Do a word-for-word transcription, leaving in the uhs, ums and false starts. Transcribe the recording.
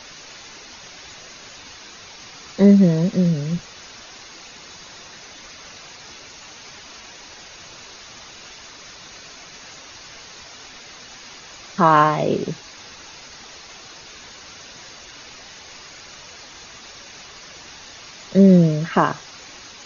อือฮึ อือฮึ ใช่ อืม ค่ะ